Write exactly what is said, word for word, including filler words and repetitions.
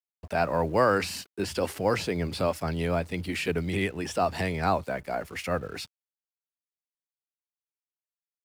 that or worse is still forcing himself on you, I think you should immediately stop hanging out with that guy for starters.